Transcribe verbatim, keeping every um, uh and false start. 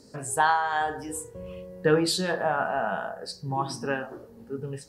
amizades. Então isso uh, uh, mostra tudo nesse